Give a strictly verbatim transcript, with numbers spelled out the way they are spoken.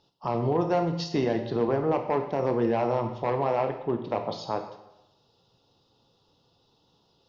Al mur de migdia hi trobem la porta adovellada en forma d'arc ultrapassat.